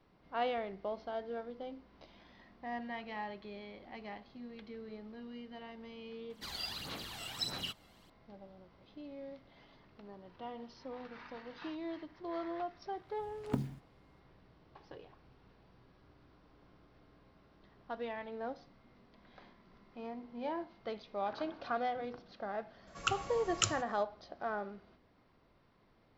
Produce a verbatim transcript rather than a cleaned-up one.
I ironed both sides of everything. And I gotta get, I got Huey, Dewey, and Louie that I made. Another one over here. And then a dinosaur that's over here that's a little upside down. So yeah. I'll be ironing those. And yeah, thanks for watching. Comment, rate, subscribe. Hopefully this kind of helped. Um,